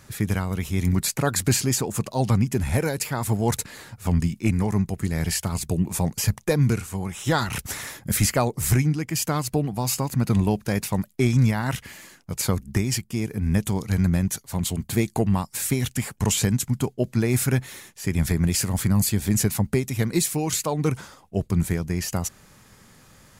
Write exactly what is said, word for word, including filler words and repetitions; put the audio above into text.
De federale regering moet straks beslissen of het al dan niet een heruitgave wordt van die enorm populaire staatsbon van september vorig jaar. Een fiscaal vriendelijke staatsbon was dat, met een looptijd van één jaar. Dat zou deze keer een netto-rendement van zo'n twee komma veertig procent moeten opleveren. C D en V-minister van Financiën Vincent van Petegem is voorstander op een V L D-staatsbon.